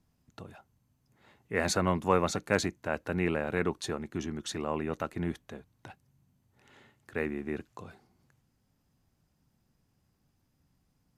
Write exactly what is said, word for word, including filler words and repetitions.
Toja. Ei hän sanonut voivansa käsittää, että niillä ja reduktionikysymyksillä oli jotakin yhteyttä. Kreivi virkkoi.